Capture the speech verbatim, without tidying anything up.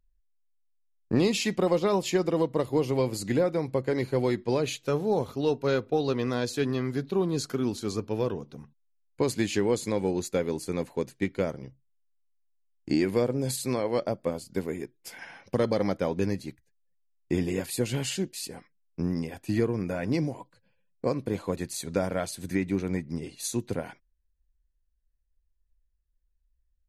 Нищий провожал щедрого прохожего взглядом, пока меховой плащ того, хлопая полами на осеннем ветру, не скрылся за поворотом. После чего снова уставился на вход в пекарню. «Иварна снова опаздывает», — пробормотал Бенедикт. «Или я все же ошибся? Нет, ерунда, не мог. Он приходит сюда раз в две дюжины дней, с утра.